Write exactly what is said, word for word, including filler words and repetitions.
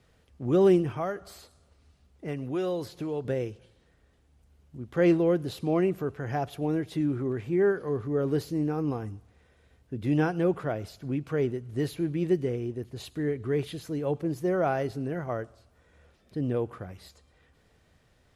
willing hearts and wills to obey. We pray, Lord, this morning for perhaps one or two who are here or who are listening online who do not know Christ. We pray that this would be the day that the Spirit graciously opens their eyes and their hearts to know Christ.